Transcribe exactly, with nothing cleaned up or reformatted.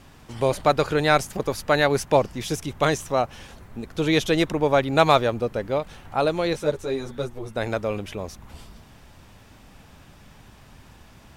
Bo spadochroniarstwo to wspaniały sport i wszystkich Państwa, którzy jeszcze nie próbowali, namawiam do tego, ale moje serce jest bez dwóch zdań na Dolnym Śląsku.